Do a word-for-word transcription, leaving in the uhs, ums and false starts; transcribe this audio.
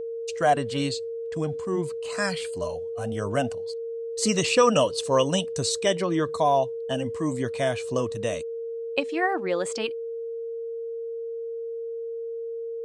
strategies to improve cash flow on your rentals. See the show notes for a link to schedule your call and improve your cash flow today. If you're a real estate